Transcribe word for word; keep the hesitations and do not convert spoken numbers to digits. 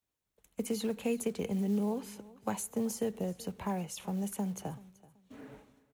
It is located in the north-western suburbs of Paris from the centre.